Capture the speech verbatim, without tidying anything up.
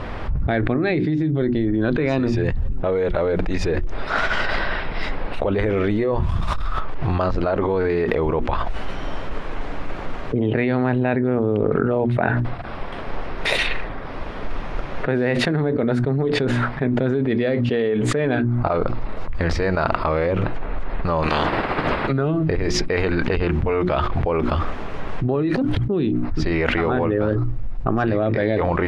A ver, pon una difícil porque si no te gano. Sí, sí. A ver, a ver, dice... ¿Cuál es el río más largo de Europa? El río más largo de Europa... Pues de hecho no me conozco muchos, entonces diría que el Sena. A ver, el Sena, a ver... No, no. ¿No? Es, es, el, es el Volga, Volga. ¿Volga? Uy. Sí, el río Volga. Jamás le va a pegar. Es un río